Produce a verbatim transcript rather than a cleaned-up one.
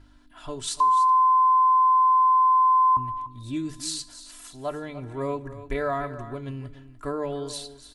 Host youths, fluttering robed, bare-armed women, girls,